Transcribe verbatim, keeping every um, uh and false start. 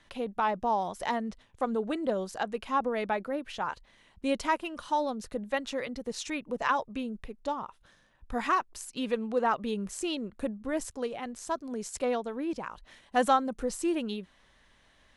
Arcade by Balls, and from the windows of the Cabaret by Grapeshot, the attacking columns could venture into the street without being picked off, perhaps even without being seen, could briskly and suddenly scale the redoubt, as on the preceding evening.